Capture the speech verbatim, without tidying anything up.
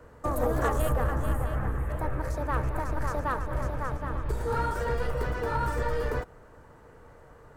קצת מחשבה, קצת מחשבה, מחשבה.